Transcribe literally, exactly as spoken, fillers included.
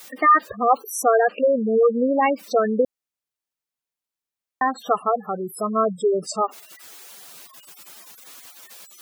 तथा थप सडकले मोर्नीलाई चण्डी शहरहरूसँग जोड्छ।